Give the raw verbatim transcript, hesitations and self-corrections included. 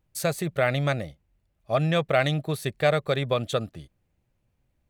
ମାଂସାଶୀ ପ୍ରାଣୀମାନେ, ଅନ୍ୟ ପ୍ରାଣୀଙ୍କୁ ଶିକାର କରି ବଞ୍ଚନ୍ତି ।